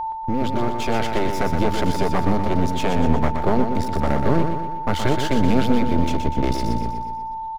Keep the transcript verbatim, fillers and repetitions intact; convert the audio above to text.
Между чашкой с объевшимся во внутренность чайным ободком и сковородой, пошедшей нежной дымчатой плесенью.